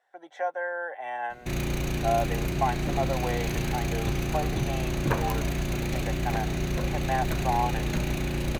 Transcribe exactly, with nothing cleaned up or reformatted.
with each other, and uh, they would find some other way to kind of play the game, or something that kind of had masks on and